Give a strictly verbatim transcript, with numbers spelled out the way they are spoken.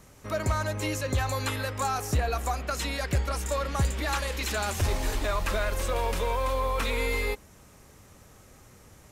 Per mano e disegniamo mille passi, è la fantasia che trasforma in pianeti sassi. E ho perso voli.